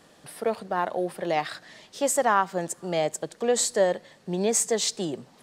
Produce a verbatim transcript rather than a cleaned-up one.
Vruchtbaar overleg gisteravond met het cluster ministersteam